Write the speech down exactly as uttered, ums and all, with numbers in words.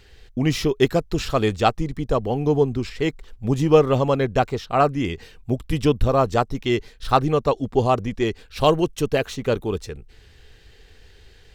উনিশশো একাত্তর সালে জাতির পিতা বঙ্গবন্ধু শেখ মুজিবুর রহমানের ডাকে সাড়া দিয়ে মুক্তিযোদ্ধারা জাতিকে স্বাধীনতা উপহার দিতে সর্বোচ্চ ত্যাগ স্বীকার করেছেন